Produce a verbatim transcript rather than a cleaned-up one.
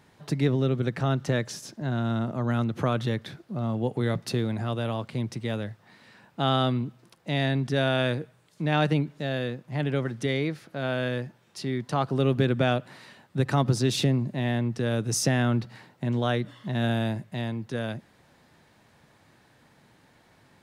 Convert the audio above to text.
To give a little bit of context uh, around the project, uh, what we're up to and how that all came together. Um, and uh, now I think uh, hand it over to Dave uh, to talk a little bit about the composition and uh, the sound and light uh, and uh,